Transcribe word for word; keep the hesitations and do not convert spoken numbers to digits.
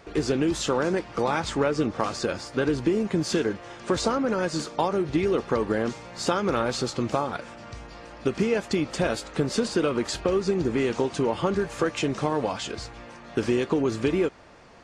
is a new ceramic glass resin process that is being considered for Simonize's auto dealer program, Simonize System five. The P F T test consisted of exposing the vehicle to one hundred friction car washes. The vehicle was video